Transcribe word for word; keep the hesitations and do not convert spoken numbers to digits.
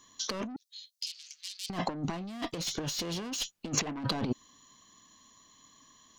trastorn que normalment acompanya els processos inflamatoris.